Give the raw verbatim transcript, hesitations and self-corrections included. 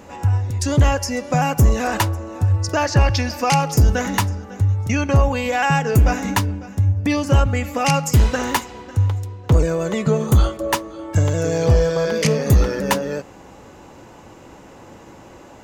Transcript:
Tonight we party hard. Special treats for tonight. You know we had a vibe. Bills on me for tonight. Where you wanna go? Hey, where you wanna go?